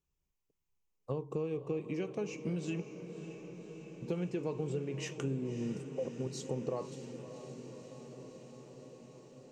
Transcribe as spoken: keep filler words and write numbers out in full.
Ok, ok. E já estás. Mas também teve alguns amigos que ficaram com esse contrato.